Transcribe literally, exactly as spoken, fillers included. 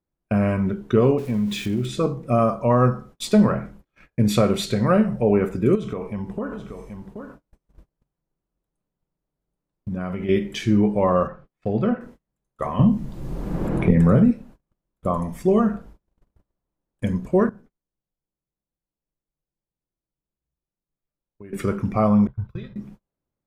and go into sub, uh, our Stingray. Inside of Stingray, all we have to do is go import, is go import, navigate to our folder, Gong, game ready, Gong floor, import, wait for the compiling to complete,